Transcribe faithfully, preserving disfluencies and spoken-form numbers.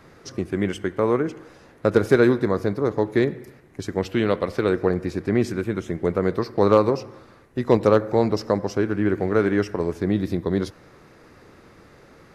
quince mil espectadores. La tercera y última, el centro de hockey, que se construye en una parcela de cuarenta y siete mil setecientos cincuenta metros cuadrados y contará con dos campos aire libre con graderíos para doce mil y cinco mil espectadores.